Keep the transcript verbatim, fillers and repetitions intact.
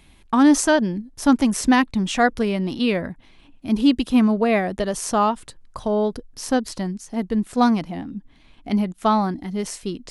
On a sudden, something smacked him sharply in the ear, and he became aware that a soft, cold substance had been flung at him, and had fallen at his feet.